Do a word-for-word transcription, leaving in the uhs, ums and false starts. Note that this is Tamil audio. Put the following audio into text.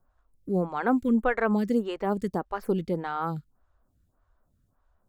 உன் மனம் புண்படுற மாதிரி ஏதாவது தப்பா சொல்லிட்டேனா?